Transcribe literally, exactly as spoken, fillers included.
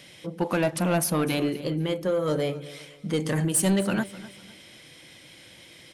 un poco la charla sobre el, el método de, de transmisión de conocimiento.